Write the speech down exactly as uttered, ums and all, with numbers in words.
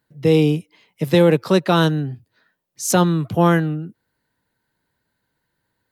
they, if they were to click on some porn